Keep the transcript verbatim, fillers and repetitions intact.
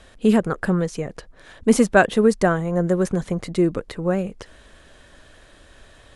He had not come as yet. Missus Boucher was dying, and there was nothing to do but to wait.